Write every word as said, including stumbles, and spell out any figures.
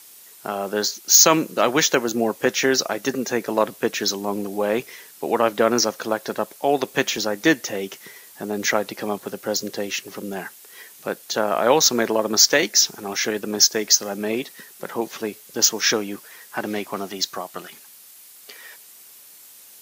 Uh, there's some, I wish there was more pictures. I didn't take a lot of pictures along the way, but what I've done is I've collected up all the pictures I did take and then tried to come up with a presentation from there. But uh, I also made a lot of mistakes, and I'll show you the mistakes that I made, but hopefully this will show you how to make one of these properly.